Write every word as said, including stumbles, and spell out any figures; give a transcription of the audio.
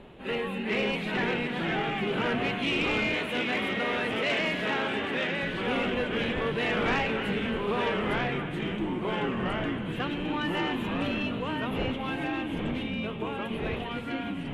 Someone asked me what